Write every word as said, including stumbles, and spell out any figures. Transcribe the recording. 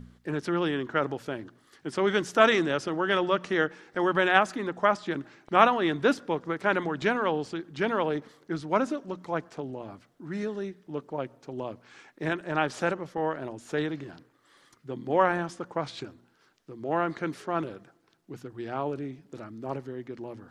And it's really an incredible thing. And so we've been studying this, and we're going to look here, and we've been asking the question, not only in this book, but kind of more general, generally, is what does it look like to love? Really look like to love? And, and I've said it before, and I'll say it again. The more I ask the question, the more I'm confronted with the reality that I'm not a very good lover.